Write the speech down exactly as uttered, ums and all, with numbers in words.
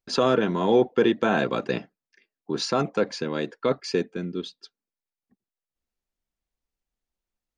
Saaremaa ooperipäevade, kus antakse vaid kaks etendust.